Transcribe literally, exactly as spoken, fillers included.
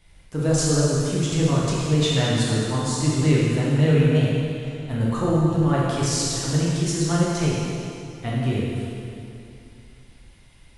The vessel of the fugitive articulation answered once did live with that merry name, and the cold I kissed, how many kisses might it take and give?